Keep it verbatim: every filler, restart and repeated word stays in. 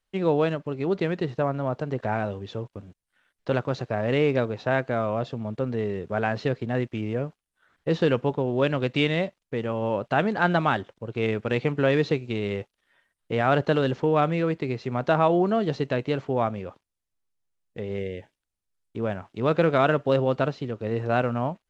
Digo, bueno, porque últimamente se está mandando bastante cagado Ubisoft con todas las cosas que agrega o que saca o hace un montón de balanceos que nadie pidió. Eso es lo poco bueno que tiene, pero también anda mal, porque por ejemplo hay veces que eh, ahora está lo del fuego amigo, viste que si matas a uno ya se te activa el fuego amigo. Eh, y bueno, igual creo que ahora lo podés votar si lo querés dar o no,